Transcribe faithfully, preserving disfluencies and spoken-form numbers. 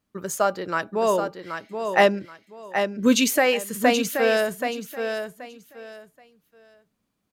of a sudden, like whoa, sudden, like whoa. Um, um, would you say it's the same for same for?